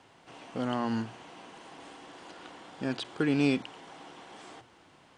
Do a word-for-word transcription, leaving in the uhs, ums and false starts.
But um, yeah, it's pretty neat.